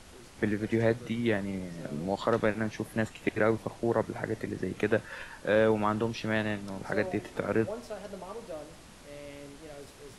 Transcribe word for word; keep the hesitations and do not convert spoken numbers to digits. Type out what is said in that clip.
في الفيديوهات دي. يعني مؤخرا بقينا نشوف ناس كتير قوي فخورة بالحاجات اللي زي كده، آه وما عندهمش مانع انه الحاجات دي تتعرض.